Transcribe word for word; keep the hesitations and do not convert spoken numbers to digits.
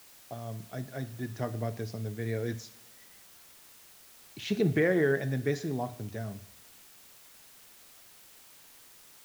Um, I, I did talk about this on the video. It's she can barrier and then basically lock them down.